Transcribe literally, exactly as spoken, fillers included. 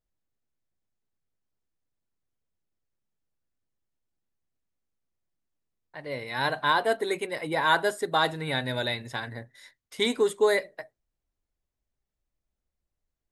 अरे यार आदत, लेकिन ये आदत से बाज नहीं आने वाला इंसान है। ठीक उसको